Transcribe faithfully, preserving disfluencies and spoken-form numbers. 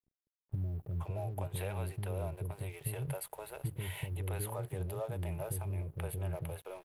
como como consejos y todo de dónde conseguir ciertas cosas. Y pues cualquier duda que tengas también pues me la puedes preguntar.